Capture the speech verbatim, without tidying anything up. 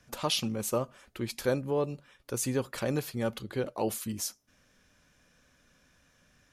Taschenmesser durchtrennt worden, das jedoch keine Fingerabdrücke aufwies.